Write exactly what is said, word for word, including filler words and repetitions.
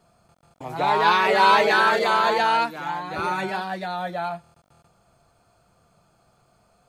อย่าอย่าอย่าอย่าอย่าอย่าอย่าอย่าอย่า